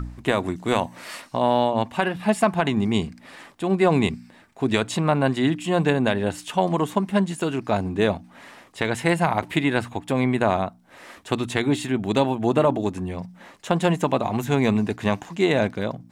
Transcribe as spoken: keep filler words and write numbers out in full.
함께하고 있고요. 어, 팔삼팔이 님이 쫑디 형님 곧 여친 만난 지 일 주년 되는 날이라서 처음으로 손편지 써줄까 하는데요. 제가 세상 악필이라서 걱정입니다. 저도 제 글씨를 못, 알아, 못 알아보거든요. 천천히 써봐도 아무 소용이 없는데 그냥 포기해야 할까요?